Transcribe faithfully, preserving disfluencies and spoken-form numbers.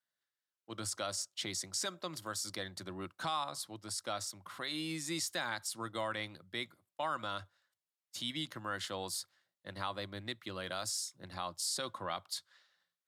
We'll discuss chasing symptoms versus getting to the root cause. We'll discuss some crazy stats regarding big pharma, T V commercials, and how they manipulate us and how it's so corrupt.